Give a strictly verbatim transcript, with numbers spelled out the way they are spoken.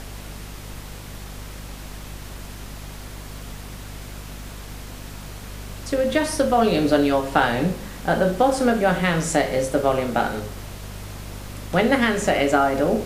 To adjust the volumes on your phone, at the bottom of your handset is the volume button. When the handset is idle,